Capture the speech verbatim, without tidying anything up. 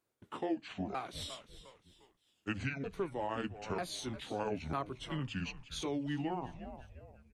coach for us. And he will provide tests and trials and opportunities so we learn.